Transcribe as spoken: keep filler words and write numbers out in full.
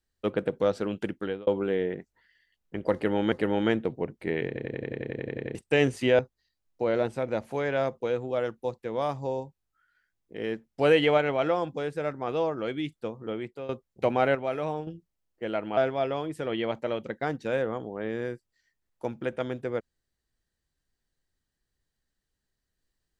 que te puede hacer un triple doble en cualquier momento, cualquier momento porque asistencia, puede lanzar de afuera, puede jugar el poste bajo, eh, puede llevar el balón, puede ser armador, lo he visto, lo he visto tomar el balón, que el armada del balón y se lo lleva hasta la otra cancha, eh, vamos, es completamente verdad.